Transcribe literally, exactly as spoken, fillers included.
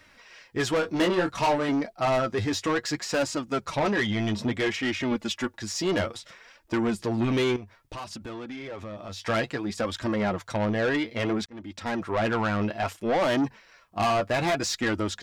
is what many are calling uh, the historic success of the culinary union's negotiation with the strip casinos. There was the looming possibility of a, a strike, at least that was coming out of culinary, and it was going to be timed right around F one. Uh, that had to scare those